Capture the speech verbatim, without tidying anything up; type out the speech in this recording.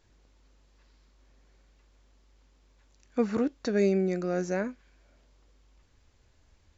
врут твои мне глаза